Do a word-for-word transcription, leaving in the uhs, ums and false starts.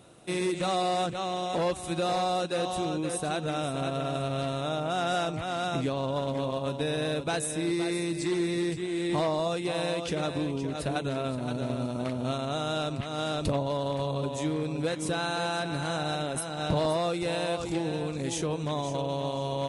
داد افتاده تو سرم، یاد بسیجی های کبوترم، تا جون به تن هست پای خون شما.